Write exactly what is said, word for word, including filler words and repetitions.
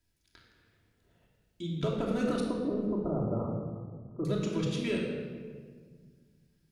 I do pewnego stopnia jest to prawda. To znaczy właściwie